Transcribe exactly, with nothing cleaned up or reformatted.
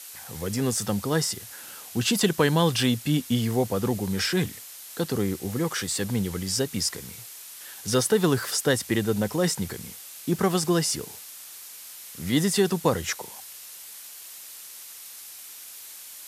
В одиннадцатом классе учитель поймал Джей Пи и его подругу Мишель, которые, увлекшись, обменивались записками, заставил их встать перед одноклассниками и провозгласил: «Видите эту парочку?